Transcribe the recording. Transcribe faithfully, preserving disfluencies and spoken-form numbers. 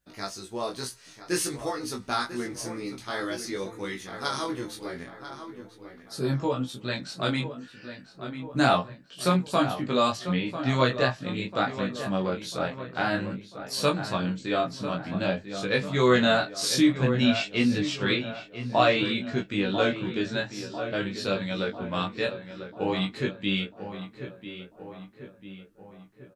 podcast as well. Just this importance of backlinks in the entire S E O equation. How, how would you explain it? How would you explain it? So the importance of links. I mean, I mean, now sometimes people ask me, do I definitely need backlinks for my website? And sometimes the answer might be no. So if you're in a super niche industry, that is, you could be a local business only serving a local market, or you could be, or you could be, or you could be, or you could.